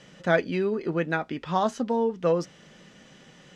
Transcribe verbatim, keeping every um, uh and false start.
Without you, it would not be possible. Those